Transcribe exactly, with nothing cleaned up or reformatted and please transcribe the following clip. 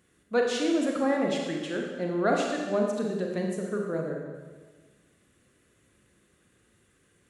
But she was a clannish creature, and rushed at once to the defense of her brother.